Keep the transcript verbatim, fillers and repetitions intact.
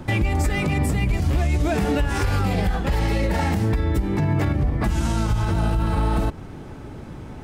Sing it, sing it, sing it, baby, now.